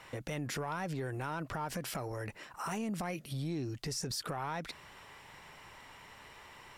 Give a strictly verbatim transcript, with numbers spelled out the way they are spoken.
and drive your nonprofit forward, I invite you to subscribe